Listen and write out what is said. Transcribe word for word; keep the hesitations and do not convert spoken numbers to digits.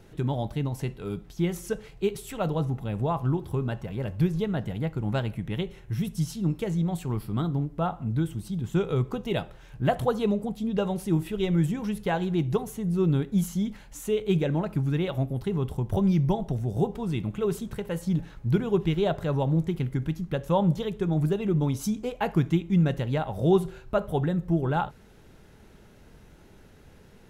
rentrer dans cette euh, pièce, et sur la droite vous pourrez voir l'autre matériel, la deuxième matériel que l'on va récupérer juste ici, donc quasiment sur le chemin, donc pas de souci de ce euh, côté là. La troisième, on continue d'avancer au fur et à mesure jusqu'à arriver dans cette zone ici. C'est également là que vous allez rencontrer votre premier banc pour vous reposer, donc là aussi très facile de le repérer après avoir monté quelques petites plateformes. Directement vous avez le banc ici et à côté une matéria rose, pas de problème pour la